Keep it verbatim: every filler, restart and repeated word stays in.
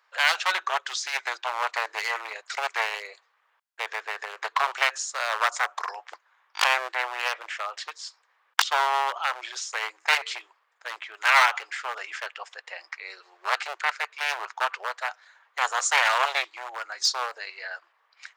I actually got to see if there's no water in the area through the the, the, the, the, the complex uh, WhatsApp group, and uh, we haven't felt it. So I'm just saying thank you. Thank you. Now I can feel the effect of the tank. It's working perfectly. We've got water. As I say, I only knew when I saw the um,